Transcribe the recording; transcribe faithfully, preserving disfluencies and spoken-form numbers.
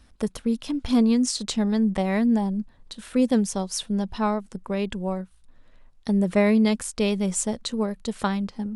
The three companions determined there and then to free themselves from the power of the Grey Dwarf, and the very next day they set to work to find him.